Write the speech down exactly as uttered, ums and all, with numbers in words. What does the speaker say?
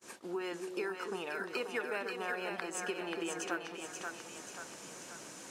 with ear cleaner if your veterinarian has given you the instructions.